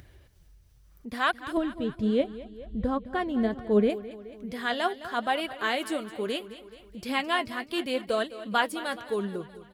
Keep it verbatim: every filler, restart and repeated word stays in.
ঢাকঢোল পিটিয়ে, ঢক্কানিনাদ করে, ঢালাও খাবারের আয়োজন করে ঢ্যাঙা ঢাকিদের দল বাজিমাত করল।